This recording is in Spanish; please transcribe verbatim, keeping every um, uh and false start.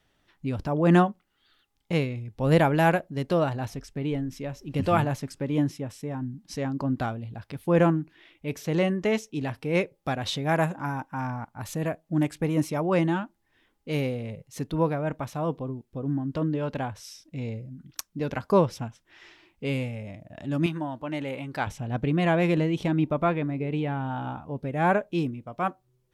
Digo, está bueno eh, poder hablar de todas las experiencias y que todas uh-huh. las experiencias sean, sean contables, las que fueron excelentes y las que para llegar a, a, a ser una experiencia buena eh, se tuvo que haber pasado por, por un montón de otras, eh, de otras cosas. Eh, lo mismo, ponele en casa. La primera vez que le dije a mi papá que me quería operar, y mi papá